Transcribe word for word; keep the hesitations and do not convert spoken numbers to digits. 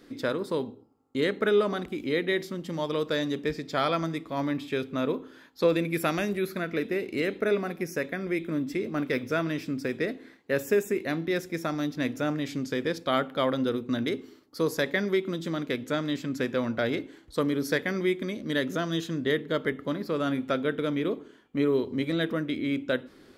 ఇచ్చారు. సో ఏప్రిల్లో మనకి ఏ డేట్స్ నుంచి మొదలవుతాయని చెప్పేసి చాలామంది కామెంట్స్ చేస్తున్నారు. సో దీనికి సంబంధించి చూసుకున్నట్లయితే ఏప్రిల్ మనకి సెకండ్ వీక్ నుంచి మనకి ఎగ్జామినేషన్స్ అయితే ఎస్ఎస్సి ఎంటీఎస్కి సంబంధించిన ఎగ్జామినేషన్స్ అయితే స్టార్ట్ కావడం జరుగుతుందండి. సో సెకండ్ వీక్ నుంచి మనకి ఎగ్జామినేషన్స్ అయితే ఉంటాయి. సో మీరు సెకండ్ వీక్ని మీరు ఎగ్జామినేషన్ డేట్గా పెట్టుకొని సో దానికి తగ్గట్టుగా మీరు మీరు మిగిలినటువంటి ఈ థర్టీ